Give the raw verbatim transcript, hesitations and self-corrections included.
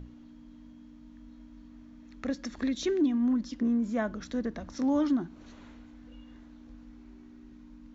просто включи мне мультик ниндзяго что это так сложно